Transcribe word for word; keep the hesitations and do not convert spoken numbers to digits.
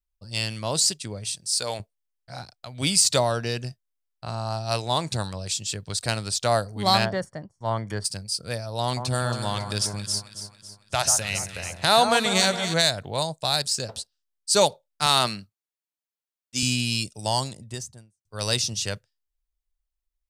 in most situations. So uh, we started uh, a long-term relationship was kind of the start. We long met, distance. Long distance. Yeah, long-term, long, long distance. distance. The same thing. How many have you had? Well, five sips. So um, the long-distance relationship,